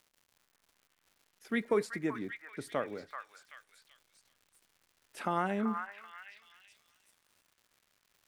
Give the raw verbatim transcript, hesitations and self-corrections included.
Three quotes to give you to start with. Time